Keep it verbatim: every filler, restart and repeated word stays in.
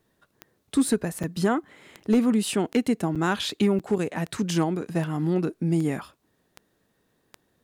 Tout se passa bien, l'évolution était en marche et on courait à toutes jambes vers un monde meilleur.